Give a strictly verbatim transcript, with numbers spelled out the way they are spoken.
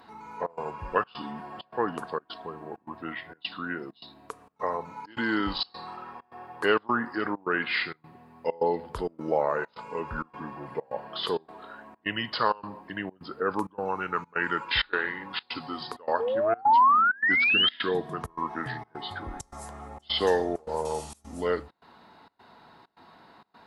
Um, actually, it's probably good if I explain what revision history is. Um, it is every iteration of the life of your Google Doc. So anytime anyone's ever gone in and made a change to this document, it's going to show up in the revision history. So um, let